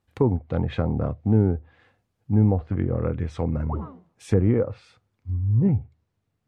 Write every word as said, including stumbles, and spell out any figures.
punkt där ni kände att nu, nu måste vi göra det som en seriös? Nej.